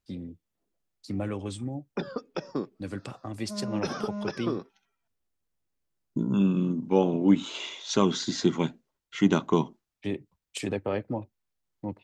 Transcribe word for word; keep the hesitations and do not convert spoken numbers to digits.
qui, qui malheureusement ne veulent pas investir dans leur propre pays. Bon, oui, ça aussi c'est vrai. Je suis d'accord. Tu, tu es d'accord avec moi? Donc,